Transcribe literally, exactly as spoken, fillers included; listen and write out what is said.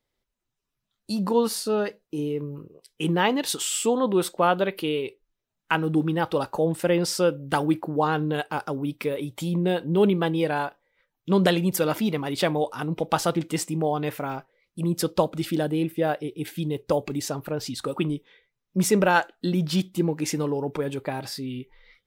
Eagles e, e Niners sono due squadre che hanno dominato la conference da week one a, a week eighteen, non in maniera, non dall'inizio alla fine, ma diciamo hanno un po' passato il testimone fra inizio top di Philadelphia e, e fine top di San Francisco, quindi mi sembra legittimo che siano loro poi a giocarsi